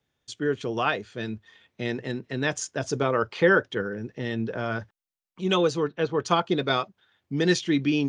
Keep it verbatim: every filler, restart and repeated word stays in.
spiritual life, and and and and that's that's about our character. And and uh, you know, as we're as we're talking about ministry being